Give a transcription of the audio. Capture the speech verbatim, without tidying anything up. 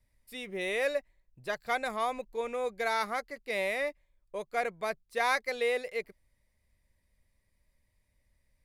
खुशी भेल जखन हम कोनो ग्राहककेँ ओकर बच्चाक लेल एक